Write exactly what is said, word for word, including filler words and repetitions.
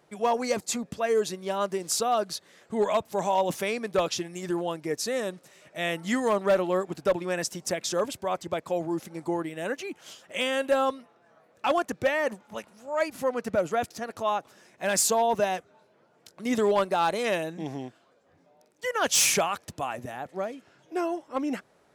While we have two players in Yanda and Suggs who are up for Hall of Fame induction and neither one gets in, and you were on Red Alert with the W N S T Tech Service, brought to you by Cole Roofing and Gordian Energy, and um, I went to bed, like right before I went to bed, it was right after ten o'clock, and I saw that neither one got in. Mm-hmm. You're not shocked by that, right? No, I mean,